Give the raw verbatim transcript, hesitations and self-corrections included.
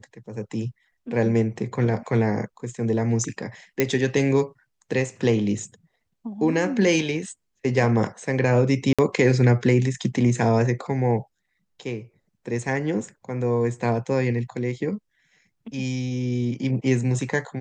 qué te pasa a ti Ujú, realmente con la, con la cuestión de la música. De hecho, yo tengo tres playlists. Una ujú, playlist se llama Sangrado Auditivo, que es una playlist que utilizaba hace como, ¿qué? Tres años, cuando estaba todavía en el colegio. Y, y- y es música